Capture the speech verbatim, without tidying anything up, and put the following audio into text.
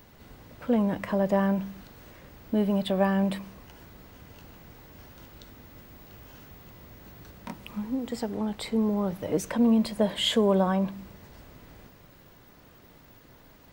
Pulling that colour down, moving it around. I'll just have one or two more of those coming into the shoreline.